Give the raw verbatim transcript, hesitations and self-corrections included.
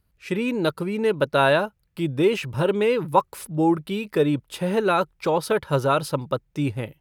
श्री नक़वी ने बताया कि देश भर में वक़्फ़ बोर्ड की करीब छह लाख चौसठ हजार संपत्ति हैं।